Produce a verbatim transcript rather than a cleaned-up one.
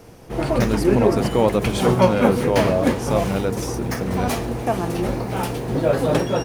Kan det på något sätt skada personer, skada samhällets liksom,